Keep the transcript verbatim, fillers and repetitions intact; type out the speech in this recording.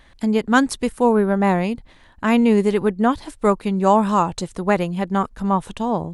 and yet months before we were married, I knew that it would not have broken your heart if the wedding had not come off at all.